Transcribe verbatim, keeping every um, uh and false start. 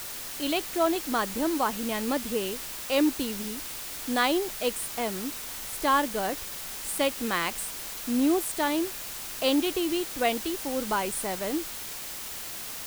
electronic माध्यम वाहिन्यांमध्ये MTV, nine XM, स्टारगट, set max, news time, NDTV twenty four by seven,